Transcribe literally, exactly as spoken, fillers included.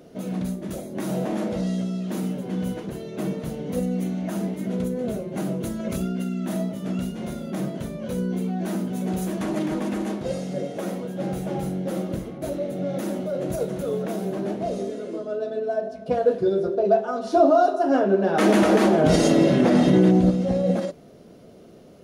Cause baby, I'm sure to handle now.